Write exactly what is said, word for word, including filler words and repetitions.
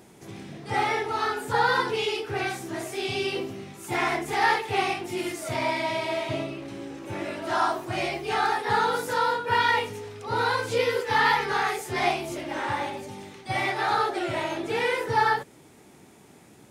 Then one foggy Christmas Eve, Santa came to say, Rudolph, with your nose so bright, won't you guide my sleigh tonight? Then all the reindeers loved